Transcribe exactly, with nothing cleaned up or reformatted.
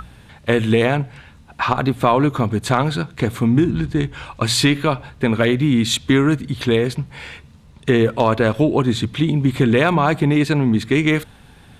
At læreren har de faglige kompetencer, kan formidle det og sikre den rigtige spirit i klassen, og at der er ro og disciplin. Vi kan lære meget af kineserne, men vi skal ikke efter